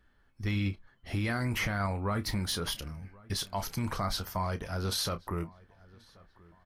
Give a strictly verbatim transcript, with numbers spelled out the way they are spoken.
The Hiyangchao writing system is often classified as a subgroup.